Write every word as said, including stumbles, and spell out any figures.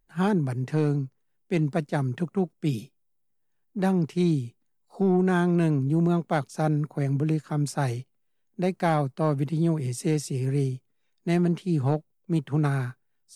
ห้านบันเทิงเป็นประจำทุกๆปีดังที่ครูนางหนึ่งอยู่เมืองปากสันแขวงบุรีคำไสได้กล่าวต่อวิทยุเอเชียเสรีในวันที่หกมิถุนายน